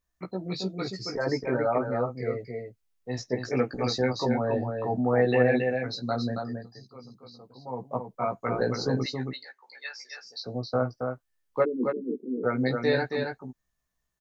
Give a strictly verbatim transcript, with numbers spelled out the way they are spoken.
parte muy superficial y que le daba miedo que, que este, este lo que conocieron como, como, él, como él era, él era personalmente. Entonces, como para perder su brillo, ¿cómo está? ¿Cuál realmente era como